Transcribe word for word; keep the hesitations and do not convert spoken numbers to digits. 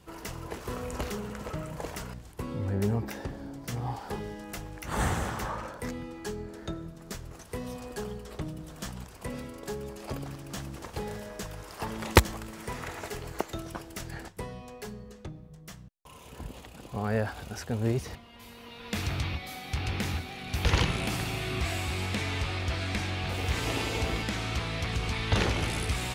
Maybe not. No. Oh yeah, that's gonna be it.